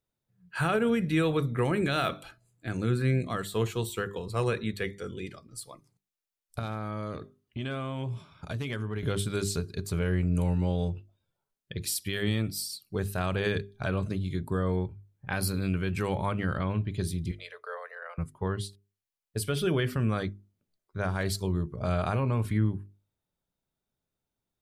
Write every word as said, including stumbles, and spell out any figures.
How do we deal with growing up and losing our social circles? I'll let you take the lead on this one. Uh, you know, I think everybody goes through this. It's a very normal experience. Without it, I don't think you could grow as an individual on your own, because you do need to grow on your own, of course, especially away from like the high school group. Uh, I don't know if you